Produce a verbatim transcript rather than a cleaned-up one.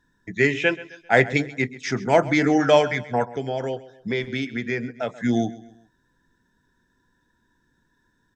I think it should not be ruled out, if not tomorrow, maybe within a few